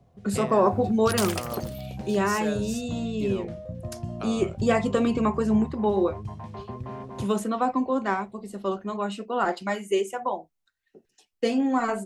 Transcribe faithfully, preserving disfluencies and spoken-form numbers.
O pessoal coloca o morango. Um, e aí... Says, you know, e, uh, e aqui também tem uma coisa muito boa, que você não vai concordar, porque você falou que não gosta de chocolate, mas esse é bom. Tem umas,